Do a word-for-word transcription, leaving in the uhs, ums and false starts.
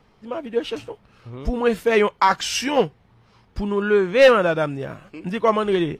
Ma vie de recherche non. Mm-hmm. Pour moi faire une action pour nous lever mandat d'amener. Mm-hmm. Me dit comment relé.